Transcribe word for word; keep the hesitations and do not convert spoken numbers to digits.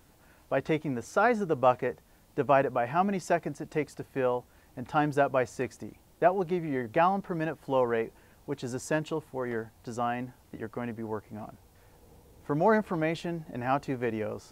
by taking the size of the bucket, divide it by how many seconds it takes to fill, and times that by sixty. That will give you your gallon per minute flow rate, which is essential for your design that you're going to be working on. For more information and how-to videos,